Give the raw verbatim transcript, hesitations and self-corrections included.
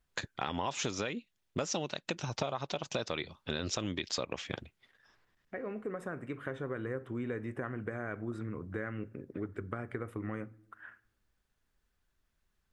أنا ما اعرفش ازاي، بس أنا متأكد هتعرف هتعرف تلاقي طريقة، الإنسان بيتصرف يعني. ايوه، ممكن مثلا تجيب خشبه اللي هي طويله دي، تعمل بيها بوز من قدام و- وتدبها كده في الميه.